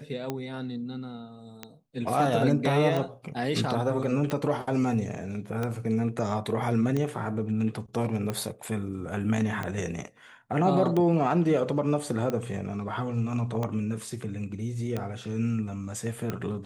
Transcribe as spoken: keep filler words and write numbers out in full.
كافية أوي يعني إن أنا اه الفترة يعني انت الجاية هدفك أعيش انت على هدفك ان انت البرد. تروح المانيا، يعني انت هدفك ان انت هتروح المانيا، فحابب ان انت تطور من نفسك في الالماني حاليا يعني. انا اه. برضو عندي يعتبر نفس الهدف، يعني انا بحاول ان انا اطور من نفسي في الانجليزي علشان لما اسافر